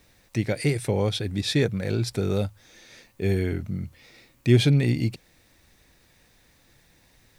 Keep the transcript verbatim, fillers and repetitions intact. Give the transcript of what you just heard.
stikker af for os, at vi ser den alle steder. Øh, det er jo sådan ikke